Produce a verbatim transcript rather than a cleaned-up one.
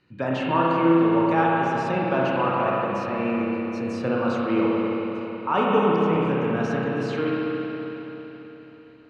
Benchmark here to look at is the same benchmark I've been saying since cinemas reopened. I don't think the domestic industry